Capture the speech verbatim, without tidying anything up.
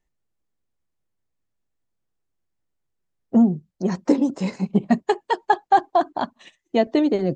うん。やってみて。やってみてね、